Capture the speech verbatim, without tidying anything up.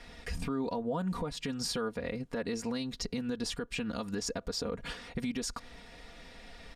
through a one-question survey that is linked in the description of this episode. If you just